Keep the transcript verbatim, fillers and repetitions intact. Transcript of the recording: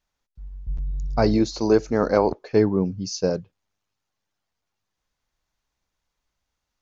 "I used to live near Elk Cayroom," he said.